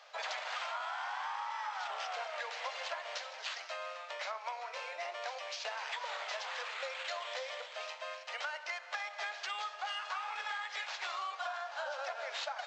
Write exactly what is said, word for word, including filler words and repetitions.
So strap your folks right to the seat. Come on in and don't be shy. Just to make your day complete. You might get baked into a pie on an American school bus. Step inside.